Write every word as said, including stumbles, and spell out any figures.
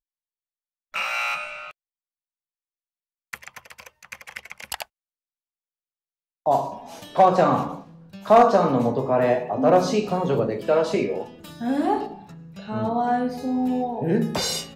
あ、母ちゃん、母ちゃんの元彼、新しい彼女ができたらしいよ。え？かわいそう。え？